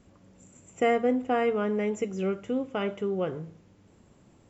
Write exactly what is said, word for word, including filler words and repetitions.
seven five one nine six zero two five two one